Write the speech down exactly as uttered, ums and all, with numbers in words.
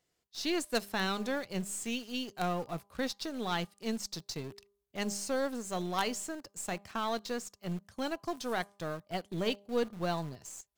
She is the founder and C E O of Christian Life Institute and serves as a licensed psychologist and clinical director at Lakewood Wellness.